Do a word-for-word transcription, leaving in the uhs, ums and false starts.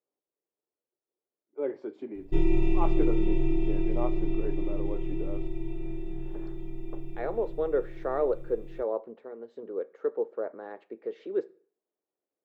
Like I said, she needs it. Asuka doesn't need to be champion. Asuka's great no matter what she does. I almost wonder if Charlotte couldn't show up and turn this into a triple threat match, because she was